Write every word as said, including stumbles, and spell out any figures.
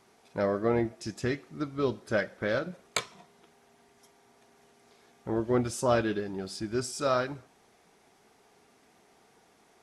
Now we're going to take the build tack pad and we're going to slide it in. You'll see this side